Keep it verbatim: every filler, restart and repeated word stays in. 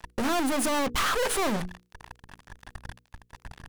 Love is all powerful.